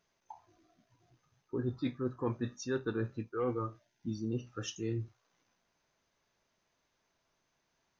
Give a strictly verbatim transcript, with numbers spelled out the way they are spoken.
Politik wird komplizierter durch die Bürger, die sie nicht verstehen.